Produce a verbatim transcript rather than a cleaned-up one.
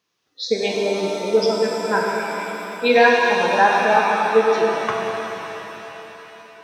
siguiendo misterioso personaje, Kira, como madrastra y el chico.